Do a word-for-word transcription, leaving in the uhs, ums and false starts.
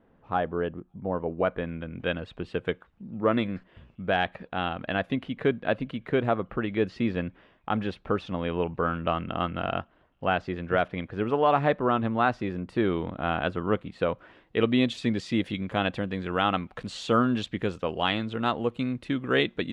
hybrid, more of a weapon than, than a specific running back. Um, and I think he could I think he could have a pretty good season. I'm just personally a little burned on on uh, last season drafting him because there was a lot of hype around him last season too uh, as a rookie. So it'll be interesting to see if he can kind of turn things around. I'm concerned just because the Lions are not looking too great, but